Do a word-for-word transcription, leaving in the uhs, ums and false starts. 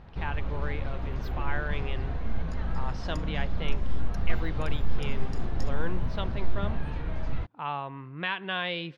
category of inspiring and uh, somebody I think everybody can learn something from. Um, Matt and I